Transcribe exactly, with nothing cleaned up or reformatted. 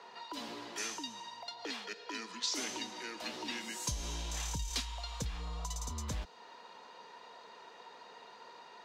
Every second, every minute.